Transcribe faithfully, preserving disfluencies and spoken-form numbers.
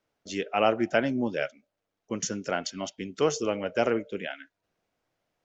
a l'art britànic modern, concentrant-se en els pintors de l'Anglaterra victoriana.